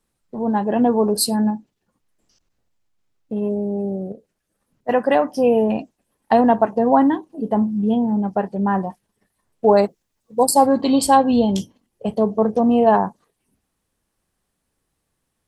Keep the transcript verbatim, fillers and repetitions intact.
Hubo una gran evolución, eh, pero creo que hay una parte buena y también hay una parte mala. Pues vos sabés utilizar bien esta oportunidad